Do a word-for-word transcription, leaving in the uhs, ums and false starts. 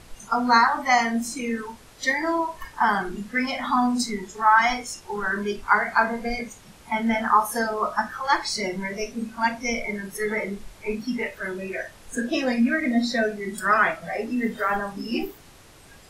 allow them to journal, um, bring it home to draw it or make art out of it, and then also a collection where they can collect it and observe it and, and keep it for later. So Kayla, you were going to show your drawing, right? You had drawn a leaf.